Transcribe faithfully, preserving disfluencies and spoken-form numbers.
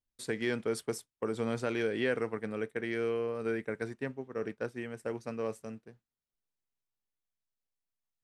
seguido, entonces pues por eso no he salido de hierro, porque no le he querido dedicar casi tiempo, pero ahorita sí me está gustando bastante.